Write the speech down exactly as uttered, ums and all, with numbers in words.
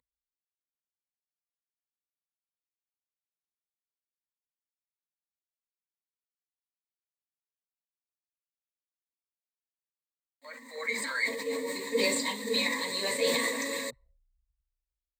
one forty-three. Produced and premiered on U S A Network.